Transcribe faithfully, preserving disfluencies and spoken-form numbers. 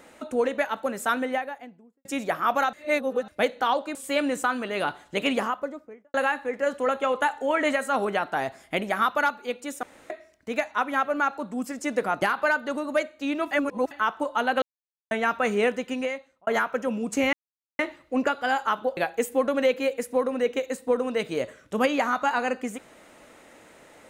थोड़ी पे आपको निशान मिल जाएगा। एंड दूसरी चीज यहाँ पर आपको भाई ताऊ की सेम निशान मिलेगा, लेकिन यहाँ पर जो फिल्टर लगा है फिल्टर थोड़ा क्या होता है ओल्ड जैसा हो जाता है। एंड यहाँ पर आप एक चीज ठीक है। अब यहाँ पर मैं आपको दूसरी चीज दिखाता हूँ। यहाँ पर आप देखोगे भाई तीनों आपको अलग अलग यहाँ पर हेयर दिखेंगे और यहाँ पर जो मूछे हैं उनका कलर आपको इस फोटो में देखिए, इस फोटो में देखिए, इस फोटो में देखिए। तो भाई यहाँ पर अगर किसी